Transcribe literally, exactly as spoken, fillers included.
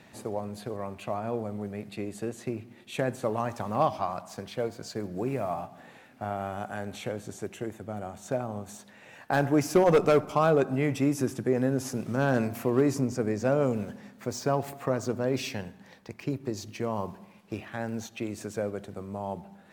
The ones who are on trial when we meet Jesus, he sheds a light on our hearts and shows us who we are uh, and shows us the truth about ourselves. And we saw that though Pilate knew Jesus to be an innocent man for reasons of his own, for self-preservation, to keep his job, he hands Jesus over to the mob